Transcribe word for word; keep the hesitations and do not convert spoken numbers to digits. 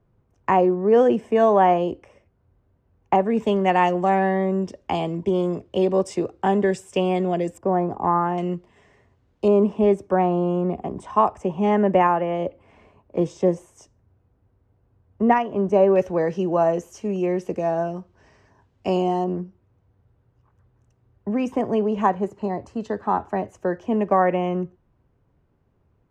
I really feel like everything that I learned and being able to understand what is going on in his brain and talk to him about it is just night and day with where he was two years ago. And recently we had his parent-teacher conference for kindergarten,